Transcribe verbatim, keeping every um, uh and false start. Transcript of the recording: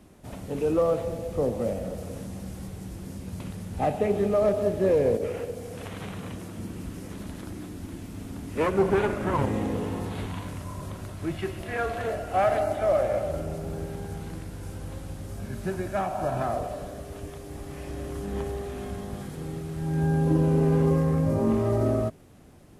in the Lord's program. I think the Lord deserves every bit of praise. We should fill the auditorium, the Pacific Opera House,